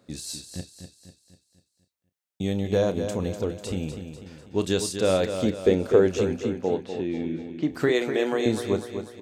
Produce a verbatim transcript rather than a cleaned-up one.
You and your dad in twenty thirteen. We'll just uh, keep encouraging people to keep creating memories with